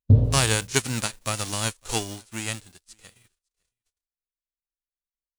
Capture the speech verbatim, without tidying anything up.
The spider, driven back by the live coals, re-entered its cave.